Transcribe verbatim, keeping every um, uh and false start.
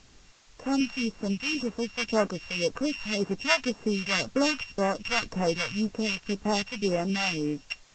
Come see some beautiful photography at chris hay photography dot blogspot dot co dot uk for Pasadena Maze.